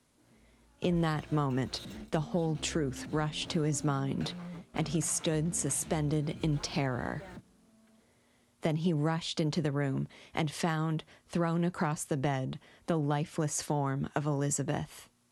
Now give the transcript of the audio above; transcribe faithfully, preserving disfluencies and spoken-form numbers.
In that moment, the whole truth rushed to his mind, and he stood suspended in terror. Then he rushed into the room and found, thrown across the bed, the lifeless form of Elizabeth.